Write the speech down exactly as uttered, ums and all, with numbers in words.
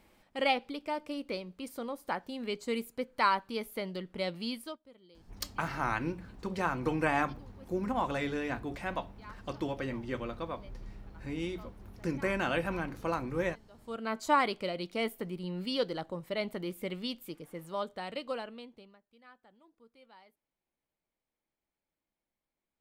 Replica che i tempi sono stati invece rispettati, essendo il preavviso per legge. อาหารทุกอย่างโรงแรมกูไม่ต้องออกอะไรเลยอ่ะกูแค่แบบเอาตัวไปอย่างเดียวแล้วก็แบบเฮ้ยตื่นเต้นอ่ะแล้วได้ทำงานกับฝรั่งด้วย Fornaciari che la richiesta di rinvio della conferenza dei servizi che si è svolta regolarmente in mattinata non poteva essere